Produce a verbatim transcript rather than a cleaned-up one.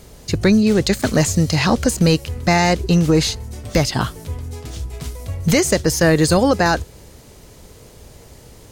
to bring you a different lesson to help us make bad English better. This episode is all about